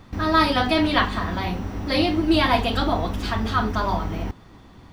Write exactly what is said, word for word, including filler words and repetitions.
อะไรแล้วแกมีหลักฐานอะไรแล้วมีอะไรแกก็บอกว่าฉันทำตลอดเลย